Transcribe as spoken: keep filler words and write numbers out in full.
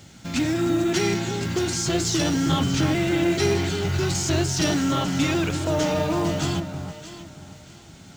Beauty, who says you're not pretty? Who says you're not beautiful?